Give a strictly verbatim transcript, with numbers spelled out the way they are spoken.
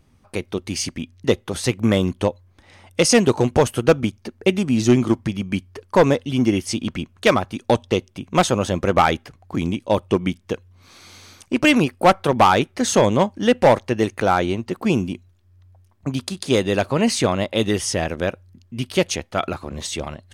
pacchetto T C P, detto segmento. Essendo composto da bit, è diviso in gruppi di bit, come gli indirizzi I P, chiamati ottetti, ma sono sempre byte, quindi otto bit. I primi quattro byte sono le porte del client, quindi di chi chiede la connessione e del server, di chi accetta la connessione.